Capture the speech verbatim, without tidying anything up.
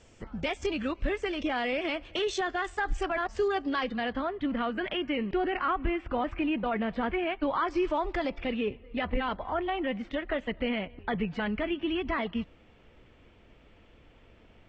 Destiny group फिर से लेके आ रहे हैं एशिया का सबसे बड़ा सूरत नाइट मैराथन दो हज़ार अठारह। तो अगर आप भी इस कॉज के लिए दौड़ना चाहते हैं तो आज ही फॉर्म कलेक्ट करिए या फिर आप ऑनलाइन रजिस्टर कर सकते हैं। अधिक जानकारी के लिए डायल कीजिए